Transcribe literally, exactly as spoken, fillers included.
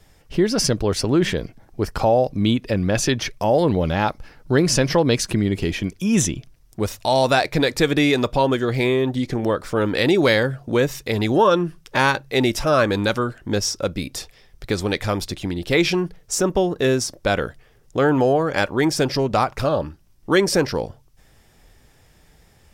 Here's a simpler solution. With call, meet, and message all in one app, RingCentral makes communication easy. With all that connectivity in the palm of your hand, you can work from anywhere, with anyone, at any time, and never miss a beat. Because when it comes to communication, simple is better. Learn more at ring central dot com. RingCentral.